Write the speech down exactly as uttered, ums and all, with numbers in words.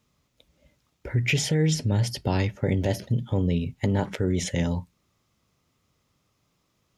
Purchasers must buy for investment only and not for resale.